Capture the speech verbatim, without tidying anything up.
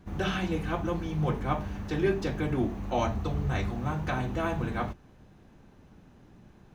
ได้เลยครับเรามีหมดครับจะเลือกจากกระดูกอ่อนตรงไหนของร่างกายได้หมดเลยครับ